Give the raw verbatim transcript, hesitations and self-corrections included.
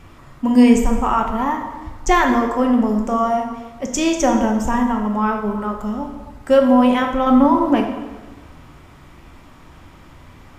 một người xong phọt ra cha nó khôi nó mừng tôi chỉ chọn làm sai rằng là mọi vụ nó có cơ môi áp lo nốt mệt